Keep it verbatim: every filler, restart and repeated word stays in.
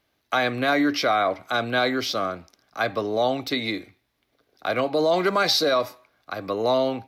I am now your child. I am now your son. I belong to you. I don't belong to myself. I belong